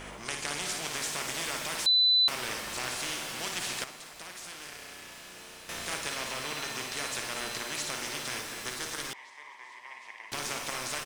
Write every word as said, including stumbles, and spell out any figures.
Mecanismul de stabilire a taxelor va fi modificat. Taxele date la valorile de piață care ar trebui stabilite de către Ministerul de Finanțe pe baza tranzacției